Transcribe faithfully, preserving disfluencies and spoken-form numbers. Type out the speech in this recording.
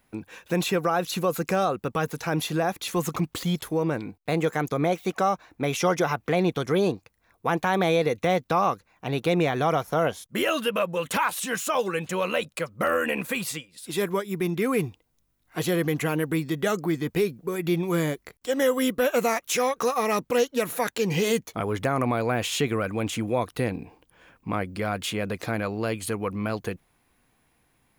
Then she arrived, she was a girl, but by the time she left, she was a complete woman. When you come to Mexico, make sure you have plenty to drink. One time I ate a dead dog, and it gave me a lot of thirst. Beelzebub will toss your soul into a lake of burning feces. Is that what you've been doing? I should have been trying to breed the dog with the pig, but it didn't work. Give me a wee bit of that chocolate or I'll break your fucking head. I was down on my last cigarette when she walked in. My God, she had the kind of legs that would melt it.